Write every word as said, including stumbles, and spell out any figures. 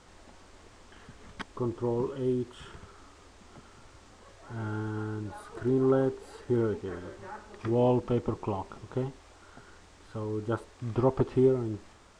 Control H and screenlets. Here it is, wallpaper clock. Okay, so just drop it here and